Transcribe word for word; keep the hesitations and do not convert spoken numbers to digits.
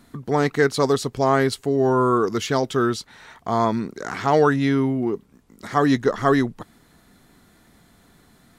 blankets, other supplies for the shelters. Um, how are you? How are you? How are you?